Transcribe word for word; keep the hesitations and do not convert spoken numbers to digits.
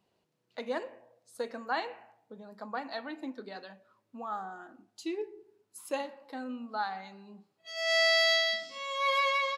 Again, second line, we're gonna combine everything together. One, two, second line.